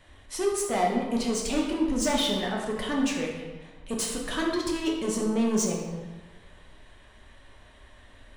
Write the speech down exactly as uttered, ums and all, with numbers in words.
Since then, it has taken possession of the country. Its fecundity is amazing.